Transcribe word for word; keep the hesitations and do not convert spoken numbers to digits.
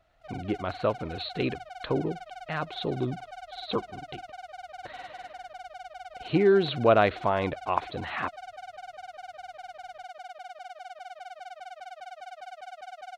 and get myself in a state of total, absolute certainty. Here's what I find often happens.